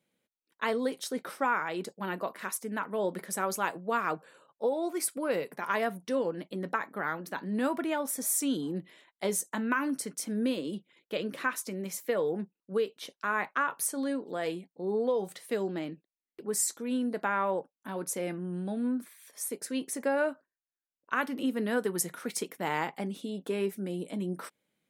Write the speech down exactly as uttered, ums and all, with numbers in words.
I literally cried when I got cast in that role because I was like, wow, all this work that I have done in the background that nobody else has seen has amounted to me getting cast in this film, which I absolutely loved filming. It was screened about, I would say, a month, six weeks ago. I didn't even know there was a critic there, and he gave me an incredible